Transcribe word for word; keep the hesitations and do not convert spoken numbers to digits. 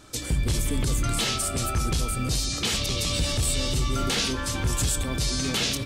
But you think Africa's enslaved by the government of the store. I said it will be good, we just can't be on